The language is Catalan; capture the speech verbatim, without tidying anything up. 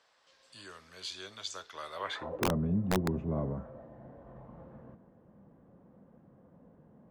i on més gent es declarava simplement iugoslava.